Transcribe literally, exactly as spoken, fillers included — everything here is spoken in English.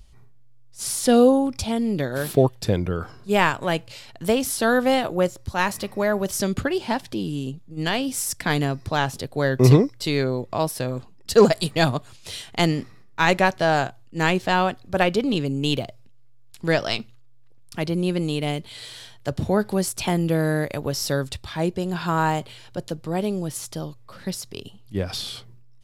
so tender. Fork tender. Yeah, like they serve it with plasticware with some pretty hefty, nice kind of plasticware to, mm-hmm. to also to let you know. And I got the knife out, but I didn't even need it. Really. I didn't even need it. The pork was tender. It was served piping hot, but the breading was still crispy. Yes.